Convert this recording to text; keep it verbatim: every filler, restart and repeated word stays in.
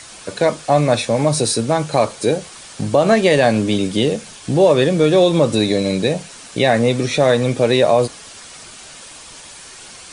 Anlaşma masasından kalktı. Bana gelen bilgi bu haberin böyle olmadığı yönünde. Yani Ebru Şahin'in parayı az